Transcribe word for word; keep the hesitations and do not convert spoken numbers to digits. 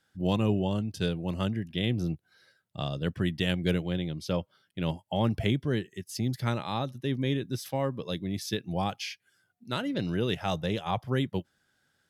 one oh one to one hundred games, and uh, they're pretty damn good at winning them. So, you know, on paper, it, it seems kind of odd that they've made it this far, but like when you sit and watch, not even really how they operate, but